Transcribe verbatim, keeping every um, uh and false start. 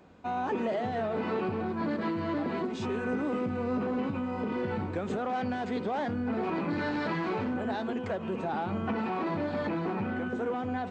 ከንፈሯና ፊቷን ምናምን ቀብታ ከንፈሯና